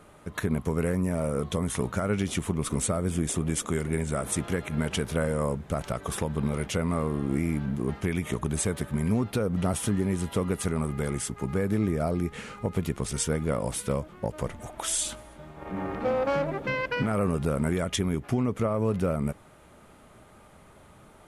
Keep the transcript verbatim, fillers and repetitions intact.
Nepoverenja Tomislavu Karadžiću, Fudbalskom savezu i sudijskoj organizaciji. Prekid meča je trajao, pa tako slobodno rečeno, i otprilike oko desetak minuta. Nastavljeni iza toga crveno-beli su pobedili, ali opet je posle svega ostao opor ukus. Naravno da navijači imaju puno pravo da